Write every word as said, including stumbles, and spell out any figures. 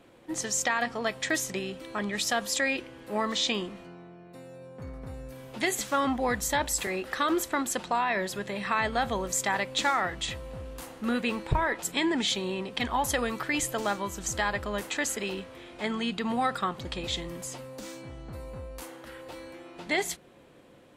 of static electricity on your substrate or machine. This foam board substrate comes from suppliers with a high level of static charge. Moving parts in the machine can also increase the levels of static electricity and lead to more complications. This